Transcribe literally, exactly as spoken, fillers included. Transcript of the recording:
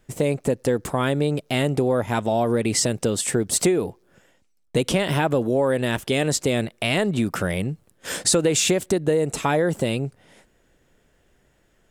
think that they're priming and or have already sent those troops to. They can't have a war in Afghanistan and Ukraine. So they shifted the entire thing